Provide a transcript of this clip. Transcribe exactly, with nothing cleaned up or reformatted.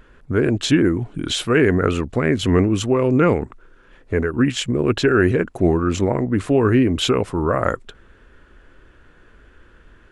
Then, too, his fame as a plainsman was well known, and it reached military headquarters long before he himself arrived.